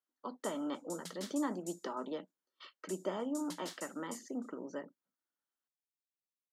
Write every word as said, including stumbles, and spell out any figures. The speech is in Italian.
Ottenne una trentina di vittorie, criterium e kermesse incluse.